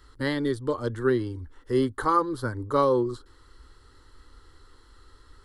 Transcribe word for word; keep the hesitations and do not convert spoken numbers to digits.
Man is but a dream. He comes and goes.